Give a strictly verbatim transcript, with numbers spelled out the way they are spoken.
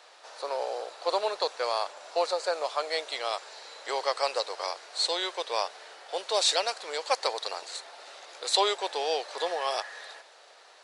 その子どもにとっては放射線の半減期がようかかんだとか、そういうことは本当は知らなくてもよかったことなんです。そういうことを子どもが